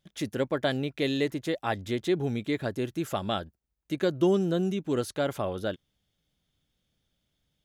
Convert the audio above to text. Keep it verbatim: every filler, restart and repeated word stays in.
चित्रपटांनी केल्ले तिचे आज्जेचे भुमिकेखातीर ती फामाद, तिका दोन नंदी पुरस्कार फावो जाले.